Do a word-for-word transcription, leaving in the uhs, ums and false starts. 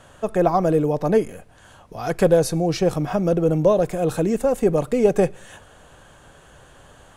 العمل الوطني. وأكد سمو الشيخ محمد بن مبارك الخليفة في برقيته